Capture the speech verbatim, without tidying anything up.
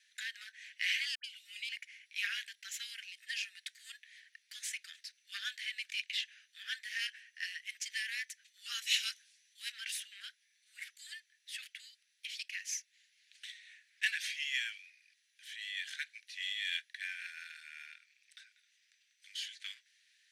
قادمة أحل هونيك إعادة تصور اللي تنجم تكون كونسيكونت وعندها نتائج وعندها اه انتظارات واضحة ومرسومة وتكون سورتو إفيكاس. أنا في في خدمتي ككونسلتان